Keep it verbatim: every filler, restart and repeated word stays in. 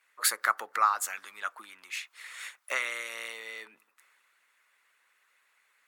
Capo Plaza nel duemilaquindici. E